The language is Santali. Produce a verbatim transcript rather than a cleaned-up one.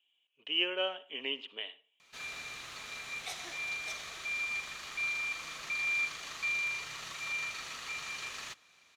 ᱫᱤᱭᱟᱹᱲᱟ ᱤᱬᱤᱡ ᱢᱮ᱾